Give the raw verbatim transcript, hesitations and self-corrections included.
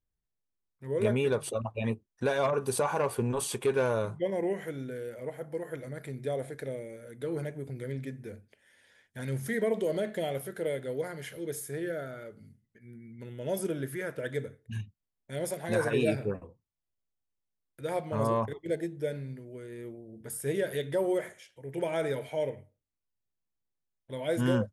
أنا بقول لك جميلة بصراحة، يعني تلاقي أرض صحراء في النص كده. انا اروح ال... اروح احب اروح الاماكن دي على فكره. الجو هناك بيكون جميل جدا. يعني وفي برضو اماكن على فكره جوها مش قوي، بس هي من المناظر اللي فيها تعجبك. يعني مثلا حاجه ده زي حقيقي دهب. فعلا. دهب مناظرها اه. جميله جدا و... و- بس هي هي الجو وحش، رطوبه عاليه وحر. لو عايز جو